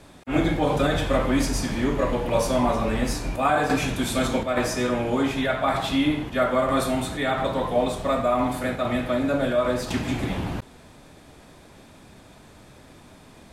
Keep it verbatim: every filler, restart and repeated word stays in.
Muito importante para a Polícia Civil, para a população amazonense. Várias instituições compareceram hoje e a partir de agora nós vamos criar protocolos para dar um enfrentamento ainda melhor a esse tipo de crime.